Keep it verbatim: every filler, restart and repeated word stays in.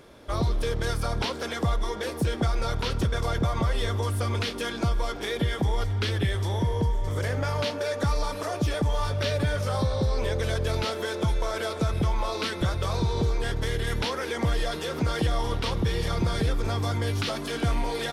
Тебе заботали погубить себя, ногу тебе вайба моего сомнительного перевод, перевод. Время убегало прочь, его опережал, не глядя на виду порядок, думал и гадал. Не перебор ли моя дивная утопия наивного мечтателя, мол, я